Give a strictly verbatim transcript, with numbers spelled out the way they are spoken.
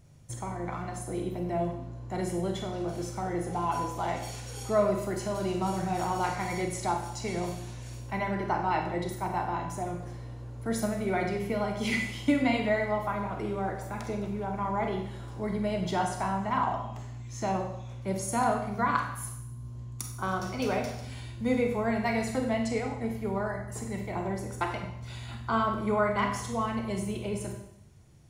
This card, honestly, even though that is literally what this card is about, is like growth, fertility, motherhood, all that kind of good stuff too. I never get that vibe, but I just got that vibe. So for some of you, I do feel like you, you may very well find out that you are expecting if you haven't already, or you may have just found out. So if so, congrats. Um, anyway, moving forward, and that goes for the men too, if your significant other is expecting. Um, your next one is the Ace of